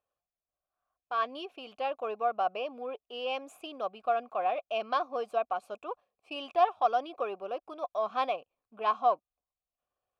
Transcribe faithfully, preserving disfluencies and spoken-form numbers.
পানী ফিল্টাৰ কৰিবৰ বাবে মোৰ এ এম চি নৱীকৰণ কৰাৰ এমাহ হৈ যোৱাৰ পাছতো ফিল্টাৰ সলনি কৰিবলৈ কোনো অহা নাই। গ্ৰাহক